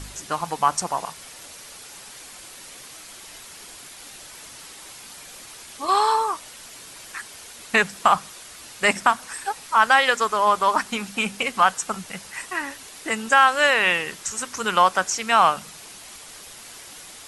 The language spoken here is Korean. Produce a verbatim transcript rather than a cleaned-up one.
너 한번 맞춰봐봐. 와, 대박. 내가 안 알려줘도 너가 이미 맞췄네. 된장을 두 스푼을 넣었다 치면